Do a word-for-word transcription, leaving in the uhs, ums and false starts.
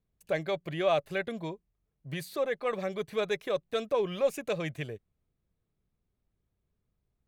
ତାଙ୍କ ପ୍ରିୟ ଆଥଲେଟ୍‌ଙ୍କୁ ବିଶ୍ୱ ରେକର୍ଡ ଭାଙ୍ଗୁଥିବା ଦେଖି ଅତ୍ୟନ୍ତ ଉଲ୍ଲସିତ ହୋଇଥିଲେ।